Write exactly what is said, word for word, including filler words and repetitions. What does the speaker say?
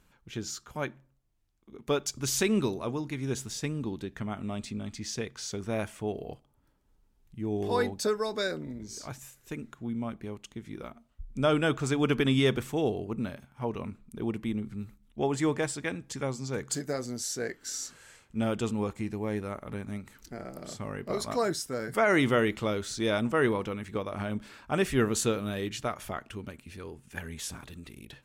which is quite... But the single, I will give you this, the single did come out in nineteen ninety-six, so therefore... Your... Point to Robbins! I think we might be able to give you that. No, no, because it would have been a year before, wouldn't it? Hold on. It would have been even... What was your guess again? two thousand six? two thousand six. No, it doesn't work either way, that, I don't think. Uh, Sorry about that. It was that. Close, though. Very, very close, yeah, and very well done if you got that home. And if you're of a certain age, that fact will make you feel very sad indeed.